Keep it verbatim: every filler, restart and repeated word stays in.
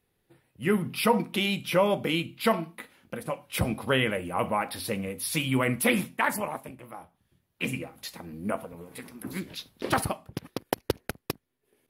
You chunky, chubby chunk. But it's not chunk, really. I like to sing it C U N T. That's what I think of her. Idiot. Just enough of it. Shut up.